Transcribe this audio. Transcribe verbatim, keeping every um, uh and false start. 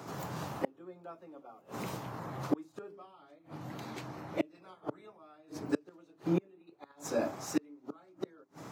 and doing nothing about it. We stood by and did not realize that there was a community asset sitting right there